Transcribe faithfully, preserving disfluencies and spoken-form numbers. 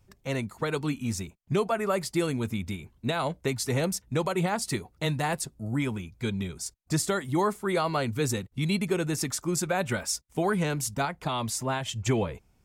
and incredibly easy. Nobody likes dealing with E D. Now, thanks to Hims, nobody has to. And that's really good news. To start your free online visit, you need to go to this exclusive address, forhims.com slash joy.